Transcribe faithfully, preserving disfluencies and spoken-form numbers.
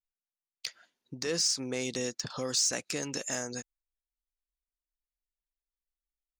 This made it her second and